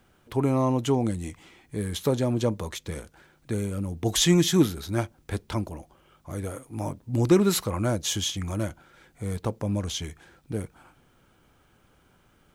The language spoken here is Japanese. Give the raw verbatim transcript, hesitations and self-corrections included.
トレーナーの上下に、えー、スタジアムジャンパー着て、であのボクシングシューズですね、ぺったんこの間、まあ、モデルですからね出身がね、えー、タッパーもあるしで